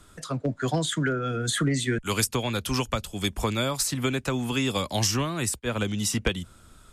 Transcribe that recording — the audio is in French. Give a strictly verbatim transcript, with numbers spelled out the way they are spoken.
un concurrent sous, le, sous les yeux. Le restaurant n'a toujours pas trouvé preneur. S'il venait à ouvrir en juin, espère la municipalité.